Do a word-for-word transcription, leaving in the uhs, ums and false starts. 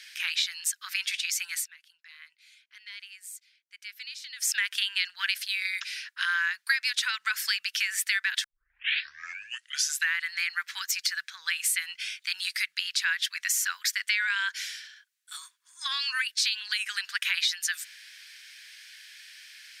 implications of introducing a smacking ban, and that is the definition of smacking and what if you uh, grab your child roughly because they're about to witnesses that and then reports you to the police, and then you could be charged with assault. That there are long-reaching legal implications of